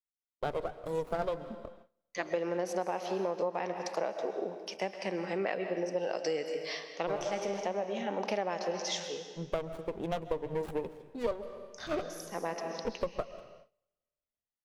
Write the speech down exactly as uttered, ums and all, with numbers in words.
هو فعلا. طب بالمناسبة بقى في موضوع بقى أنا كنت قرأته وكتاب كان مهم قوي بالنسبة للقضية دي، طالما طلعتي مهتمة بيها ممكن أبعتهولك تشوفيه. انت مش هتبقي نجدة بالنسبة لي. يلا خلاص هبعتهولك. اتفقنا.